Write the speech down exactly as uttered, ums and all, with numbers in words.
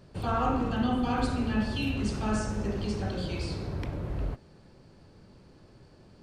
Φάουλ πιθανό φάουλ στην αρχή της φάσης επιθετικής κατοχής.